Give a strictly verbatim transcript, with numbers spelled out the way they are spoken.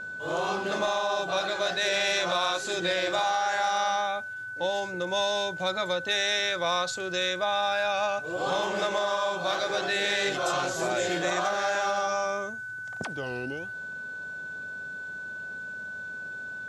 ओम नमो भगवते वासुदेवाय। ओम नमो भगवते वासुदेवाय। ओम नमो भगवते वासुदेवाय।